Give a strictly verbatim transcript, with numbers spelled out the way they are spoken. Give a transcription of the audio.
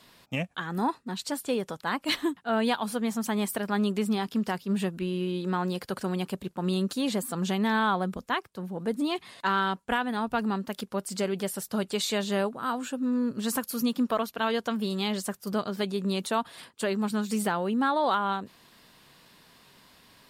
Nie? Áno, našťastie je to tak. Ja osobne som sa nestretla nikdy s nejakým takým, že by mal niekto k tomu nejaké pripomienky, že som žena, alebo tak, to vôbec nie. A práve naopak mám taký pocit, že ľudia sa z toho tešia, že wow, že, že sa chcú s niekým porozprávať o tom víne, že sa chcú dozvedieť niečo, čo ich možno vždy zaujímalo a